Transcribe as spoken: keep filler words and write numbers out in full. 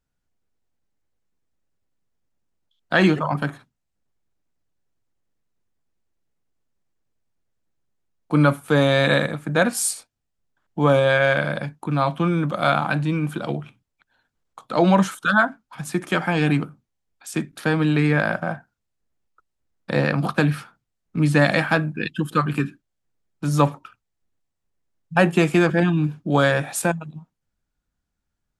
ايوه طبعا فاكر. كنا في في درس، وكنا على طول نبقى قاعدين في الاول. كنت اول مره شفتها حسيت كده بحاجه غريبه. حسيت فاهم اللي هي آه، مختلفه، مش زي اي حد شفته قبل كده. بالظبط. هاديه كده فاهم وحسها.